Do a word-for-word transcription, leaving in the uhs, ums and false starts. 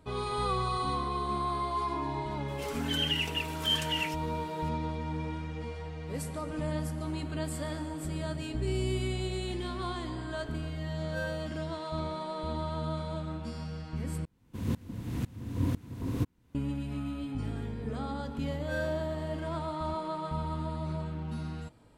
Establezco mi presencia divina en la tierra.